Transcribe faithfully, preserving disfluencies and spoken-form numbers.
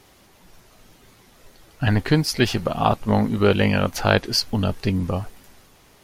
Eine künstliche Beatmung über längere Zeit ist unabdingbar.